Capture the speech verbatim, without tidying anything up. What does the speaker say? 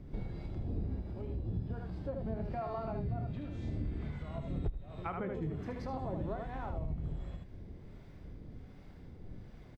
Just stick, man. It's got a lot of, a lot of juice. It's awesome. I bet you. It takes off like right now, though.